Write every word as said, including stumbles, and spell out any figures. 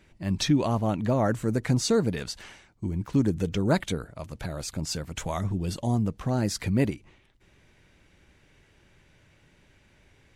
and too avant-garde for the Conservatives, who included the director of the Paris Conservatoire, who was on the prize committee.